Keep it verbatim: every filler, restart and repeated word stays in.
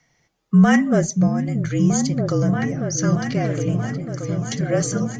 Munn was born and raised in Columbia, South Carolina, to Russell